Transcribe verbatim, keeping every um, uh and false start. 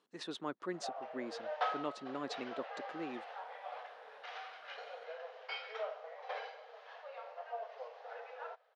This was my principal reason for not enlightening Doctor Cleve.